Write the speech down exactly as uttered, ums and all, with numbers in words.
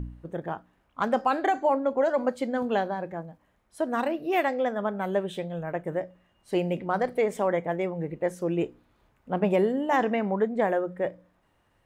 கொடுத்துருக்கா. அந்த பண்ணுற பொண்ணு கூட ரொம்ப சின்னவங்களாக தான் இருக்காங்க. ஸோ நிறைய இடங்களில் இந்த மாதிரி நல்ல விஷயங்கள் நடக்குது. ஸோ இன்றைக்கி மதர் தெரேசாவுடைய கதையை உங்ககிட்ட சொல்லி நம்ம எல்லாருமே முடிஞ்ச அளவுக்கு